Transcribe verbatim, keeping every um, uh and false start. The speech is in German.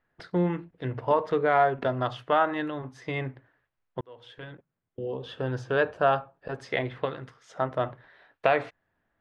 in Portugal, dann nach Spanien umziehen und auch schön, so schönes Wetter. Hört sich eigentlich voll interessant an. Darf ich